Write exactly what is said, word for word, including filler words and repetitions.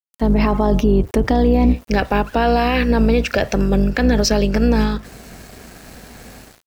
Sampai hafal gitu kalian? Nggak apa-apa lah, namanya juga temen, kan harus saling kenal.